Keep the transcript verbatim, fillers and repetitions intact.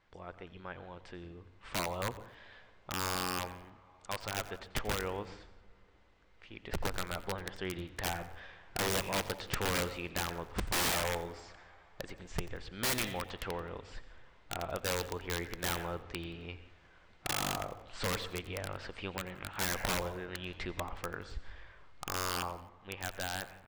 blog that you might want to follow. Um, also have the tutorials. If you just click on that Blender three D tab, I have all the tutorials. You can download the files. As you can see, there's many more tutorials uh, available here. You can download the uh, source video, so if you want a higher quality than YouTube offers, um, we have that.